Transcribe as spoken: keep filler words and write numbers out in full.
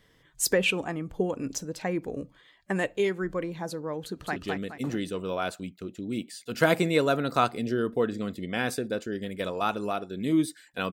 special and important to the table, and that everybody has a role to play. Legitimate play, play. injuries over the last week to two weeks. So tracking the eleven o'clock injury report is going to be massive. That's where you're going to get a lot, a lot of the news. And I'll